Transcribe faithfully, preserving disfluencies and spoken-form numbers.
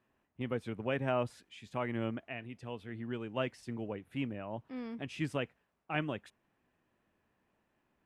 He invites her to the White House. She's talking to him, and he tells her he really likes single white female. Mm. And she's like, I'm like,